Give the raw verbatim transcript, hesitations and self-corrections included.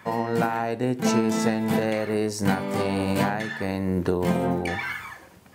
Don't lie the truth and there is nothing I can do.